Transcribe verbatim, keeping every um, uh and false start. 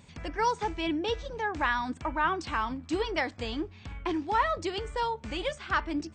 The girls have been making their rounds around town, doing their thing, and while doing so, they just happened to